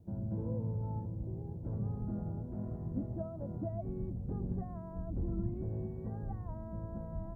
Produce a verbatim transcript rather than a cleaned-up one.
It's gonna take some time to realize.